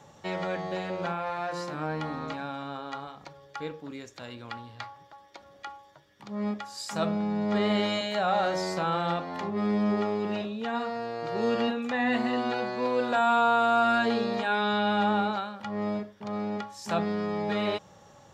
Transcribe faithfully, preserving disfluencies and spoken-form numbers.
वडला साइया, फिर पूरी अस्थाई गाउनी है। सबे आसा पूरिया गुर महल बुलाइया, सबे